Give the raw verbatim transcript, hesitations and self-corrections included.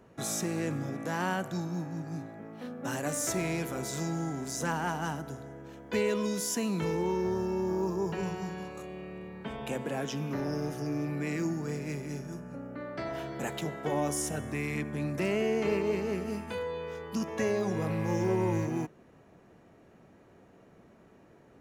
Ser moldado para ser vaso usado pelo Senhor. Quebrar de novo o meu eu, para que eu possa depender do teu amor.